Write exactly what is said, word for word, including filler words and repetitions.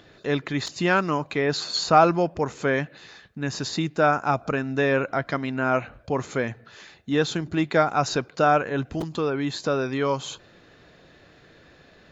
el cristiano que es salvo por fe necesita aprender a caminar por fe. Y eso implica aceptar el punto de vista de Dios